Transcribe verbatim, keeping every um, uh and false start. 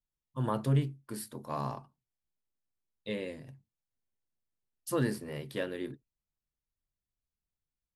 まあマトリックスとか、ええそうですね、キアヌ・リーブ。